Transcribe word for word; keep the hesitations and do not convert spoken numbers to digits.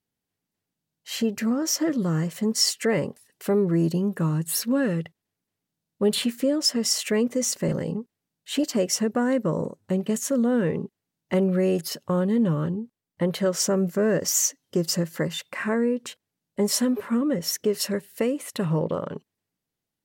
She draws her life and strength from reading God's Word. When she feels her strength is failing, she takes her Bible and gets alone and reads on and on until some verse gives her fresh courage and some promise gives her faith to hold on.